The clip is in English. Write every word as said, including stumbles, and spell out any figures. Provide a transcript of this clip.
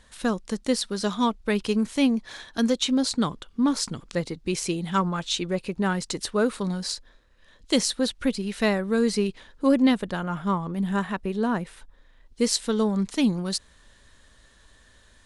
felt that this was a heartbreaking thing, and that she must not, must not let it be seen how much she recognised its woefulness. This was pretty fair Rosie, who had never done a harm in her happy life. This forlorn thing was